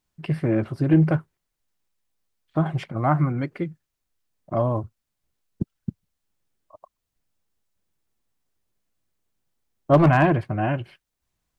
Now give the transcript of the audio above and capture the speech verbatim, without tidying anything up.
كيف فطير انت؟ صح، مش كان مع احمد مكي؟ اه. اه، ما انا عارف، ما انا عارف.